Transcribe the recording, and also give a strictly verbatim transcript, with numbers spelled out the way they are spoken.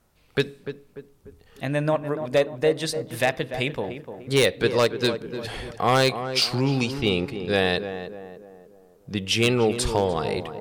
But, but, but, but and they're not, and they're, not they're, they're just they're vapid, vapid people. people. Yeah, but yeah, like, but the, like the, I, I truly think that the general tide